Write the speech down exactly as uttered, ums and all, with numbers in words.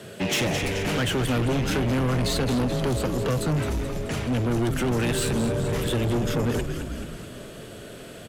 Check. Make sure there's no water in there or any sediment built up the bottom. And then we'll withdraw this and if there's any water on it.